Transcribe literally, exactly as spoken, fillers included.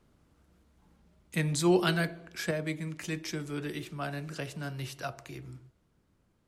In so einer schäbigen Klitsche würde ich meinen Rechner nicht abgeben.